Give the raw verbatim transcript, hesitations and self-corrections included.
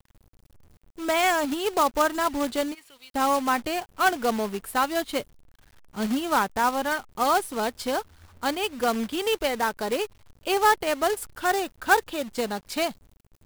મેં અહીં બપોરના ભોજનની સુવિધાઓ માટે અણગમો વિકસાવ્યો છે. અહીં વાતાવરણ અસ્વચ્છ અને ગમગીની પેદા કરે એવા ટેબલ્સ ખરેખર ખેદજનક છે.